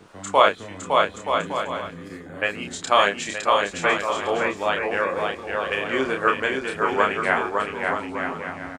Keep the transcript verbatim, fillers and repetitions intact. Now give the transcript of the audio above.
Twice, twice, twice, twice. And each time she saw his face was always like arrow, and knew that her minutes were running out, running out, running out.